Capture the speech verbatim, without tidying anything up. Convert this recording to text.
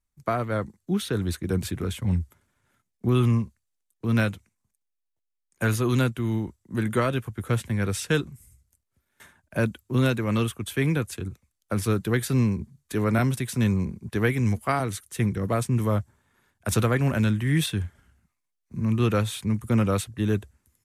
bare være uselvisk i den situation. Uden, uden at altså uden at du vil gøre det på bekostning af dig selv. At, uden at det var noget, du skulle tvinge dig til. Altså, det var ikke sådan, det var nærmest ikke sådan en, det var ikke en moralsk ting, det var bare sådan, du var, altså, der var ikke nogen analyse. Nu lyder det også, nu begynder det også at blive lidt